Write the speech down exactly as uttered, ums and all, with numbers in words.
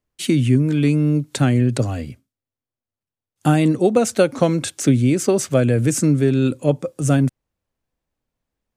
Jüngling Teil drei. Ein Oberster kommt zu Jesus, weil er wissen will, ob sein